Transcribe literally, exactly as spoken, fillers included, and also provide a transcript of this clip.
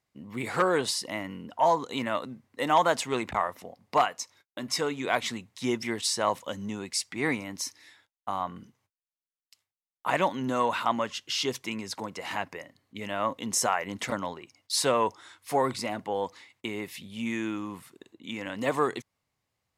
rehearse and all, you know, and all that's really powerful. But until you actually give yourself a new experience, um, I don't know how much shifting is going to happen, you know, inside, internally. So, for example, if you've, you know, never, if